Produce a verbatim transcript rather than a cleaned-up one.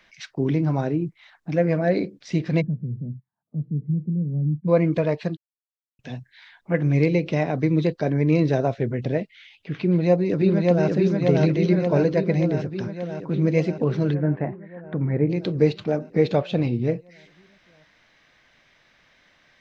Schooling हमारी मतलब ये हमारी एक सीखने का फेज है, और सीखने के लिए वन टू वन इंटरेक्शन होता है. बट मेरे लिए क्या है, अभी मुझे कन्वीनियंस ज्यादा फेवरेट है, क्योंकि मुझे अभी अभी मैं क्लासेस डेली डेली मैं कॉलेज जाके नहीं ले सकता, कुछ मेरी ऐसी पर्सनल रीजन है. तो मेरे लिए तो बेस्ट बेस्ट ऑप्शन यही है.